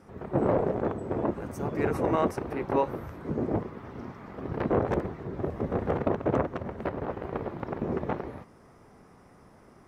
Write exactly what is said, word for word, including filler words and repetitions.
That's our beautiful mountain, people.